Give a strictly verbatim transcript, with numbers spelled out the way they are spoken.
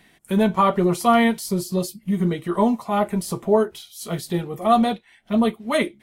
And then Popular Science says, you can make your own clock and support. I stand with Ahmed. And I'm like, wait,